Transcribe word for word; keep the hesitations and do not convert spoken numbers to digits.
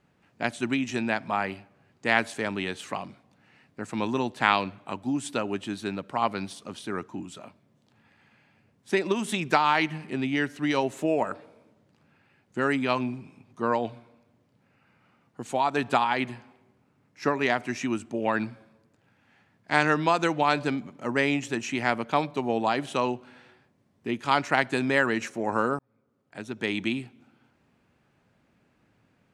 That's the region that my dad's family is from. They're from a little town, Augusta, which is in the province of Syracuse. Saint Lucy died in the year three oh four. Very young girl. Her father died shortly after she was born, and her mother wanted to arrange that she have a comfortable life, so they contracted marriage for her as a baby.